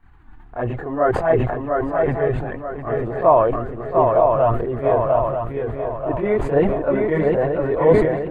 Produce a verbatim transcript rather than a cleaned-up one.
As you can rotate, you can rotate this to the side, the beauty of the beauty of the awesome